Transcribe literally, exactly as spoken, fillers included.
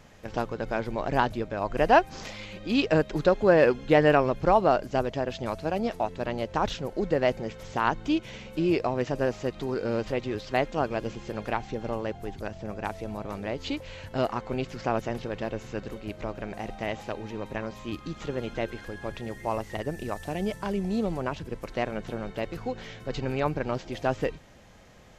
tako da kažemo, Radio Beograda i u toku je generalna proba za večerašnje otvaranje. Otvaranje je tačno u devetnaest sati i ovaj, sada se tu sređuju svetla, gleda se scenografija, vrlo lepo izgleda scenografija, moram vam reći. Ako niste u Sava centru večeras, drugi program er te es-a uživo prenosi i Crveni tepih koji počinje u pola sedam i otvaranje, ali mi imamo našeg reportera na Crvenom tepihu, pa će nam i on prenositi šta se